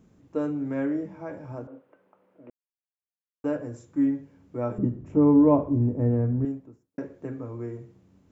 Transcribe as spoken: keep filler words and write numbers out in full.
Then Mary hid her and screamed while he threw rocks in an attempt to scare them away.